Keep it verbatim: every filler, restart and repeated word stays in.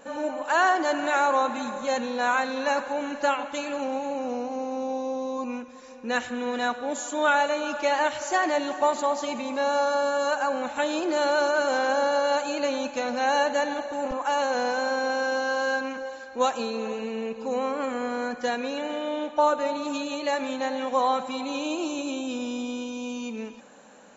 قرآنًا عربيًّا لعلكم تعقلون نحن نقص عليك أحسن القصص بما أوحينا إليك هذا القرآن وإن كنت من قبله لمن الغافلين